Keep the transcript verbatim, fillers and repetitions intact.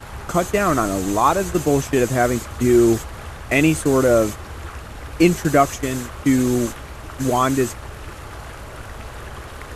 cut down on a lot of the bullshit of having to do any sort of introduction to Wanda's